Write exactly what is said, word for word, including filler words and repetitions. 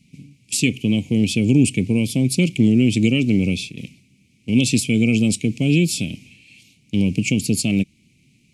все, кто находимся в Русской Православной Церкви, мы являемся гражданами России. У нас есть своя гражданская позиция, вот, причем социально